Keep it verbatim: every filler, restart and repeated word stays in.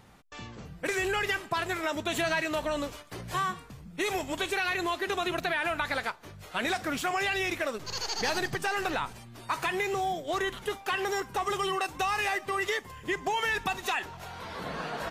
എടി നിന്നോട് ഞാൻ പറഞ്ഞിട്ടുണ്ട മുത്തശ്ശിയുടെ കാര്യം നോക്കണമെന്ന്. ഈ മുത്തശ്ശിയുടെ കാര്യം നോക്കിയിട്ട് മതി ഇവിടുത്തെ വേല ഉണ്ടാക്കലക്ക. കണ്ണിലെ കൃഷ്ണമണിയാണ് ഈ ഇരിക്കണത്. വേദനിപ്പിച്ചാലുണ്ടല്ല ആ കണ്ണിന്ന് ഒരിറ്റു കണ്ണുനീർ കവിളുകളിലൂടെ ധാരയായിട്ട് ഒഴുകി ഈ ഭൂമിയിൽ പതിച്ചാൽ